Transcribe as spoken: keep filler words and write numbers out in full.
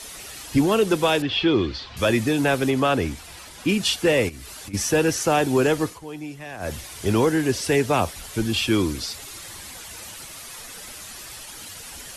He wanted to buy the shoes, but he didn't have any money. Each day, he set aside whatever coin he had in order to save up for the shoes.